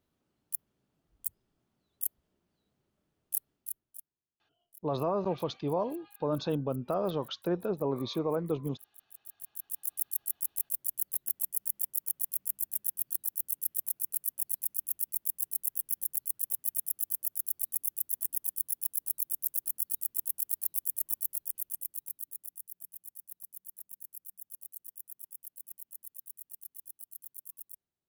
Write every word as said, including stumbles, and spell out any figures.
Les dades del festival poden ser inventades o extretes de l'edició de l'any dos mil set.